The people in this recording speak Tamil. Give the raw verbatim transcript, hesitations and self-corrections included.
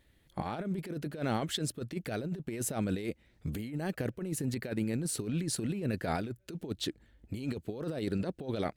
ஆரம்பிக்கிறதுக்கான ஆப்ஷன்ஸ் பத்தி கலந்து பேசாமலே வீணா கற்பனை செஞ்சுக்காதீங்கன்னு சொல்லி சொல்லி எனக்கு அலுத்து போச்சு. நீங்க போறதா இருந்தா போகலாம்.